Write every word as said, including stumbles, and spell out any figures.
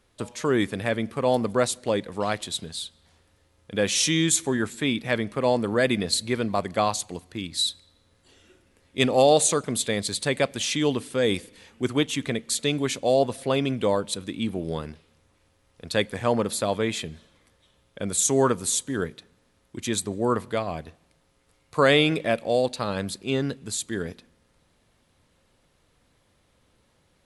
of truth, and having put on the breastplate of righteousness, and as shoes for your feet, having put on the readiness given by the gospel of peace. In all circumstances, take up the shield of faith, with which you can extinguish all the flaming darts of the evil one, and take the helmet of salvation and the sword of the Spirit, which is the Word of God, praying at all times in the Spirit.